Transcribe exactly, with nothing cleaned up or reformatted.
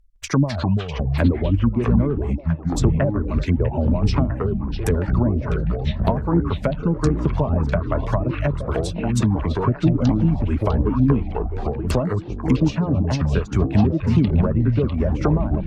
Extra Mile, and the ones who get in early so everyone can go home on time. There's Grainger, offering professional-grade supplies backed by product experts so you can quickly and easily find what you need. Plus, you can count on access to a committed team ready to go the extra mile.